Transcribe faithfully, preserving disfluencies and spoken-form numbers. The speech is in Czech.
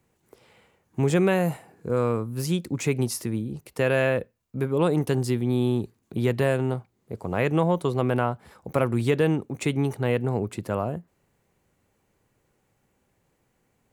Můžeme vzít učednictví, které by bylo intenzivní jeden jako na jednoho, to znamená opravdu jeden učedník na jednoho učitele.